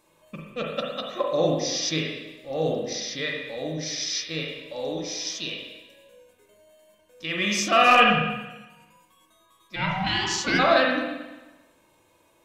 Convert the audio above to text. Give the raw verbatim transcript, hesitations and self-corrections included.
Oh shit, oh shit, oh shit, oh shit. Give me sun! Give me sun!